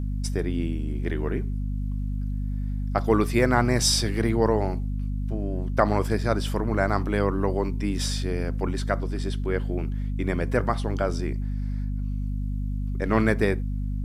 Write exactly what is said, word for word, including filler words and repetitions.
Αστερή Γρήγορη. Ακολουθεί έναν S γρήγορο που τα μονοθέσια της Φόρμουλα ένα πλέον λόγω της ε, πολλής κατοθήσης που έχουν είναι με τέρμα στον γκαζί. Ενώνεται